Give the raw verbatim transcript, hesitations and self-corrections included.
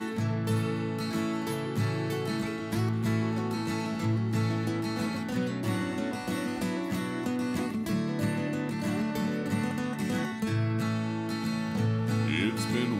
It's been